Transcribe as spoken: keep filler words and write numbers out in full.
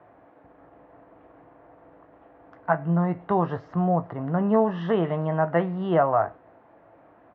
Одно и то же смотрим, но неужели не надоело?